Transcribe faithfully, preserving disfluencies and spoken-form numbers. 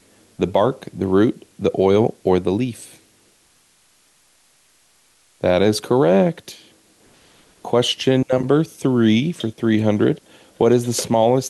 The bark, the root, the oil, or the leaf? That is correct. Question number three for three hundred. What is the smallest